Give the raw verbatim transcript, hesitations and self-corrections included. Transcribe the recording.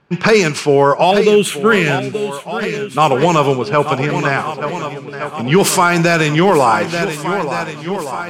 paying for all paying those friends, all those friends. Not a one of them was helping him now. And you'll find that in your life.